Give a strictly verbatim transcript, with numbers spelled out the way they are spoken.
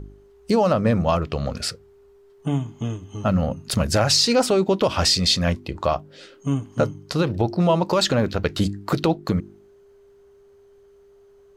ような面もあると思うんです。うんうんうん、あの、つまり雑誌がそういうことを発信しないっていうか、うんうん、例えば僕もあんま詳しくないけど、例えば TikTok